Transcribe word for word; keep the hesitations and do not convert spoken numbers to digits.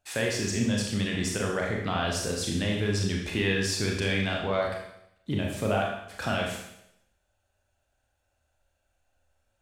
faces in those communities that are recognized as your neighbors and your peers who are doing that work, you know, for that kind of